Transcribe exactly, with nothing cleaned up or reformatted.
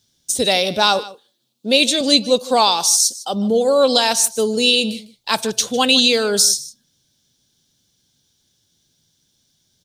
today about Major League Lacrosse, uh, more or less the league after twenty years